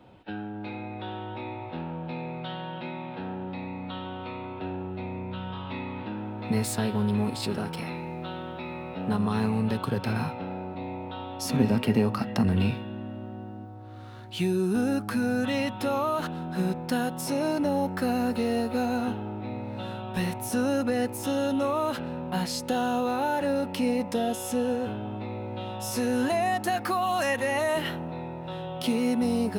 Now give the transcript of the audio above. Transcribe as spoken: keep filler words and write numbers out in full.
ねえ最後にもう一度だけ名前を呼んでくれたらそれだけでよかったのに。ゆっくりと二つの影が別々の明日を歩き出す。すれた声で君が